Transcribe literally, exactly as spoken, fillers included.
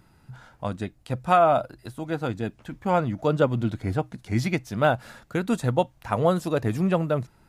어, 이제 개파 속에서 이제 투표하는 유권자분들도 계속 계시겠지만 그래도 제법 당원 수가 대중정당